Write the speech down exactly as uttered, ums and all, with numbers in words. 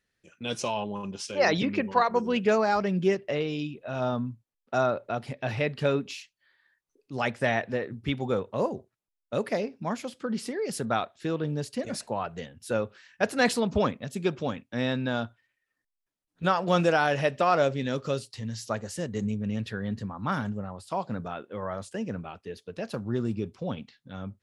And that's all I wanted to say. Yeah, you could probably go out and get a um a, a, a head coach like that, that people go, oh, okay, Marshall's pretty serious about fielding this tennis yeah. squad then. So that's an excellent point. That's a good point. And uh, not one that I had thought of, you know, because tennis, like I said, didn't even enter into my mind when I was talking about, or I was thinking about this, but that's a really good point. Um,